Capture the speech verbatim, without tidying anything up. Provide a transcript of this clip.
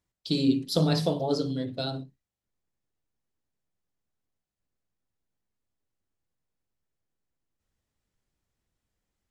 que são mais famosas no mercado.